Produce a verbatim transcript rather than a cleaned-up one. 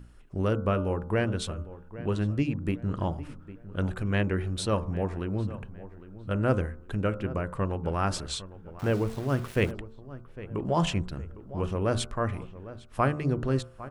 led by Lord Grandison, was indeed beaten off, and the commander himself mortally wounded. Another, conducted by Colonel Bellasis, met with a like fate. But Washington, with a less party, finding a place